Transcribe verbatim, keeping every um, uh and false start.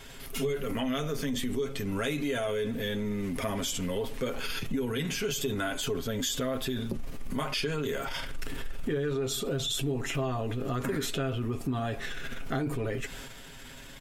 worked, among other things, you've worked in radio in, in Palmerston North, but your interest in that sort of thing started much earlier. Yeah, as a, as a small child, I think it started with my uncle, actually.